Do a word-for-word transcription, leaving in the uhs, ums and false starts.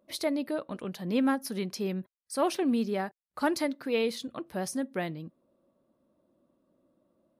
Selbstständige und Unternehmer zu den Themen Social Media, Content Creation und Personal Branding.